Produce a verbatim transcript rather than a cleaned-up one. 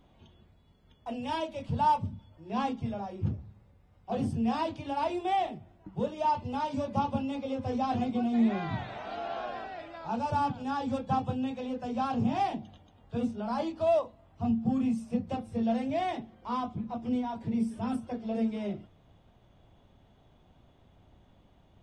अन्याय के खिलाफ न्याय की लड़ाई है और इस न्याय की लड़ाई में बोलिए आप न्याय योद्धा बनने के लिए तैयार हैं कि नहीं है? अगर आप न्याय योद्धा बनने के लिए तैयार हैं तो इस लड़ाई को हम पूरी शिद्दत से लड़ेंगे, आप अपनी आखिरी सांस तक लड़ेंगे।